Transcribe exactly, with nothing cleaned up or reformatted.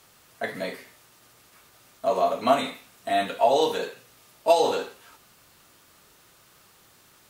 I can make a lot of money. And all of it, all of it,